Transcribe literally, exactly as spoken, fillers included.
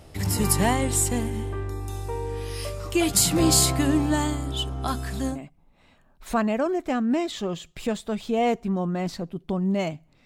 Tüterse geçmiş günler aklım. Φανερώνεται αμέσως ποιος το έχει έτοιμο μέσα του το ναι